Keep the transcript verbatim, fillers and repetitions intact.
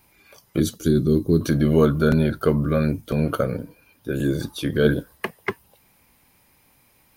Visi Perezida wa Cote d'Ivoire, Daniel Keblan Tounkara, yageze i Kigali.